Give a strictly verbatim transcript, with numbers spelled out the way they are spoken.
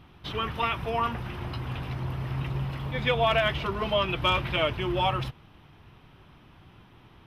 Swim platform. Gives you a lot of extra room on the boat to do water.